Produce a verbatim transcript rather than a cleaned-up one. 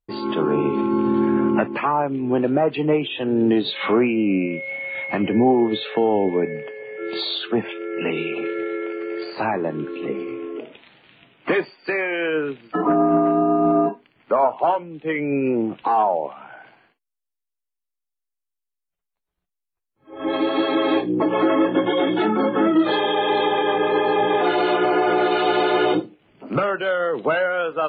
History, a time when imagination is free and moves forward swiftly, silently. This is The Haunting Hour. Murder wears a